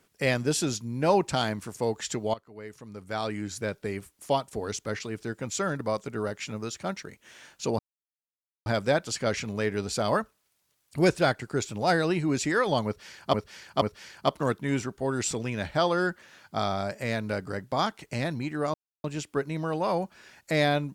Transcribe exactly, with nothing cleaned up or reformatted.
And this is no time for folks to walk away from the values that they've fought for, especially if they're concerned about the direction of this country. So we'll have that discussion later this hour with Doctor Kristen Lyerly, who is here, along with uh, with, uh, with Up North News reporter Selena Heller uh, and uh, Greg Bach and meteorologist Brittany Merlot. And